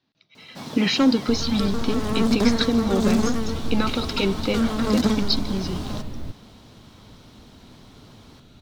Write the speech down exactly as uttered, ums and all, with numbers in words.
Le champ de possibilités est extrêmement vaste et n'importe quel thème peut être utilisé.